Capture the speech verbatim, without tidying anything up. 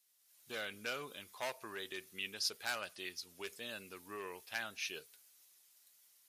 There are no incorporated municipalities within the rural township.